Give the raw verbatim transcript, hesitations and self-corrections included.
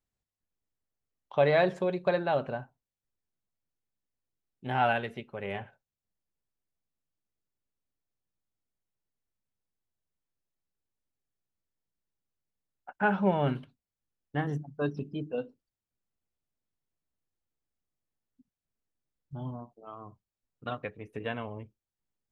Corea del Sur, ¿y cuál es la otra? No, dale, sí, Corea. Ajón. No, si están todos chiquitos. No, no. No, qué triste, ya no voy.